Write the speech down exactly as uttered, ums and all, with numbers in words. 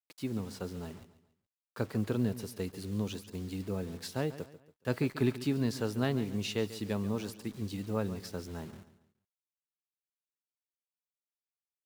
коллективного сознания. Как интернет состоит из множества индивидуальных сайтов, так и коллективное сознание вмещает в себя множество индивидуальных сознаний.